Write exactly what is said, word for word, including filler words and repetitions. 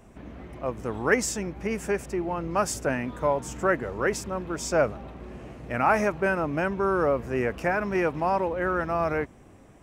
of the racing P fifty-one Mustang called Strega, race number seven. And I have been a member of the Academy of Model Aeronautics